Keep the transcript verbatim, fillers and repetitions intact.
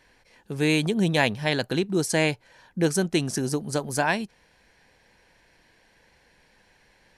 về những hình ảnh hay là clip đua xe được dân tình sử dụng rộng rãi